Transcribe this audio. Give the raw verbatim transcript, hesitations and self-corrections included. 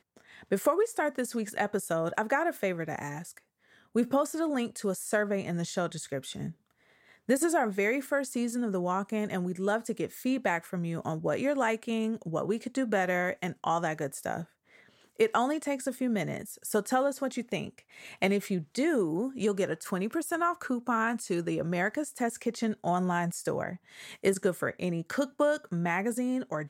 Before we start this week's episode, I've got a favor to ask. We've posted a link to a survey in the show description. This is our very first season of The Walk-In, and we'd love to get feedback from you on what you're liking, what we could do better, and all that good stuff. It only takes a few minutes, so tell us what you think. And if you do, you'll get a twenty percent off coupon to the America's Test Kitchen online store. It's good for any cookbook, magazine, or